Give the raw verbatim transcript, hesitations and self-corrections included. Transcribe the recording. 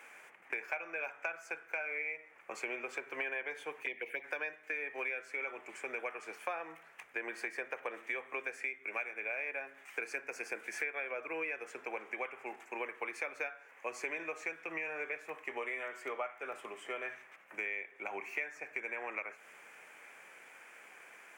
dejaron de gastar cerca de once mil doscientos millones de pesos, que perfectamente podría haber sido la construcción de cuatro CESFAM, de mil seiscientas cuarenta y dos prótesis primarias de cadera, trescientas sesenta y seis radiopatrullas, doscientos cuarenta y cuatro furgones policiales, o sea, once mil doscientos millones de pesos que podrían haber sido parte de las soluciones de las urgencias que tenemos en la región.